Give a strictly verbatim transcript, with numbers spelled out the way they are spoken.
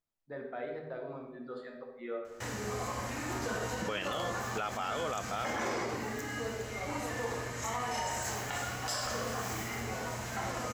del país está como en mil doscientos millones. Bueno, la pago, la pago.